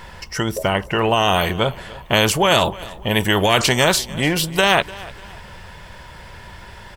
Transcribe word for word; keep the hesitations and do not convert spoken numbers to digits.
Truth Factor Live as well. And if you're watching us, use that.